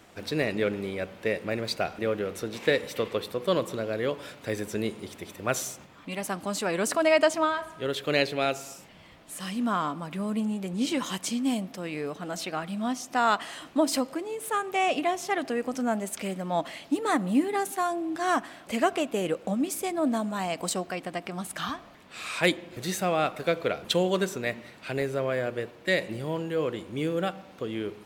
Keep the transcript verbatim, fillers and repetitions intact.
はちねん料理人やってまいりました。料理を通じて人と人とのつながりを大切に生きてきてます。三浦さん、今週はよろしくお願いいたします。よろしくお願いします。さあ今、まあ、料理人でにじゅうはちねんというお話がありました。もう職人さんでいらっしゃるということなんですけれども、今三浦さんが手掛けているお店の名前ご紹介いただけますか？はい、藤沢高倉、帳簿ですね。羽沢屋別邸日本料理三浦という